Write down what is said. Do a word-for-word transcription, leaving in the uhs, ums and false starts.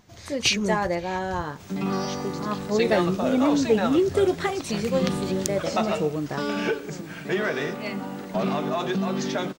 진짜 내가 아, 거기다 이기긴 했는데 힌트로 판이 뒤집어질 수 있는데 내가 저건다. Are you ready? Yeah. I'll, I'll, I'll just, I'll just jump.